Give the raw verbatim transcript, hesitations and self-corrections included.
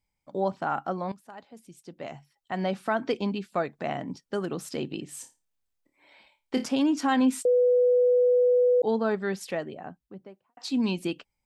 author alongside her sister Beth, and they front the indie folk band, the Little Stevies. The teeny tiny all over Australia with their catchy music